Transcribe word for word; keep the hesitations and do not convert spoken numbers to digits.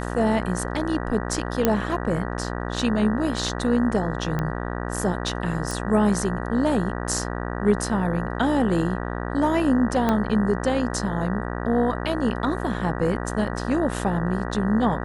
there is any particular habit she may wish to indulge in, such as rising late, retiring early, lying down in the daytime, or any other habit that your family do not